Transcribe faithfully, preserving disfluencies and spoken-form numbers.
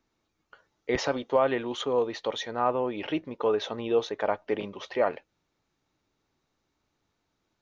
Es habitual el uso distorsionado y rítmico de sonidos de carácter industrial.